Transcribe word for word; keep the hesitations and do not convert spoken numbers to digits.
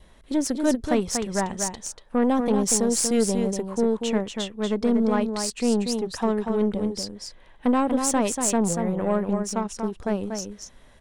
It is a good place to rest, for nothing is so soothing as a cool church where the dim light streams through colored windows, and out of sight somewhere an organ softly plays.